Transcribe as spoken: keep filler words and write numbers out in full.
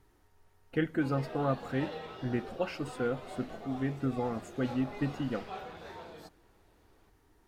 Quelques instants après, les trois chasseurs se trouvaient devant un foyer pétillant.